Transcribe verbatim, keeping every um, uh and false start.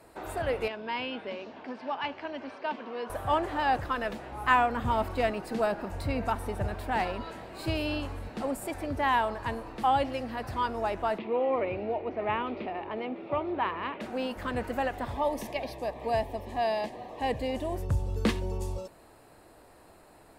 Absolutely amazing, because what I kind of discovered was on her kind of hour and a half journey to work of two buses and a train, she was sitting down and idling her time away by drawing what was around her, and then from that we kind of developed a whole sketchbook worth of her, her doodles.